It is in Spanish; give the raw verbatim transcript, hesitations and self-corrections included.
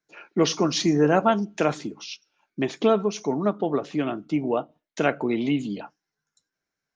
Los consideraban tracios, mezclados con una población antigua traco-iliria.